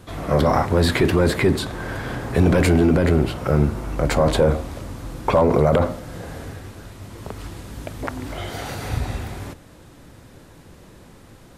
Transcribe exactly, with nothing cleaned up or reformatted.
I was like, ah, where's the kids, where's the kids? In the bedrooms, in the bedrooms. And I tried to climb up the ladder.